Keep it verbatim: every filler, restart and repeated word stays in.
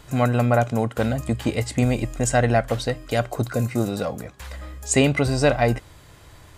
Model number आप note करना, क्योंकि एचपी में इतने सारे लैपटॉप्स है कि आप खुद कंफ्यूज हो जाओगे। सेम प्रोसेसर आई